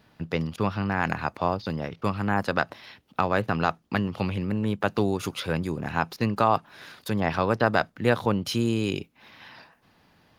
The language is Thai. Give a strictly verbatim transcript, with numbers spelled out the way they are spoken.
มันเป็นช่วงข้างหน้านะครับ เพราะส่วนใหญ่ช่วงข้างหน้าจะแบบเอาไว้สำหรับ มัน ผมเห็นมันมีประตูฉุกเฉินอยู่นะครับ ซึ่งก็ส่วนใหญ่เขาก็จะแบบเลือกคนที่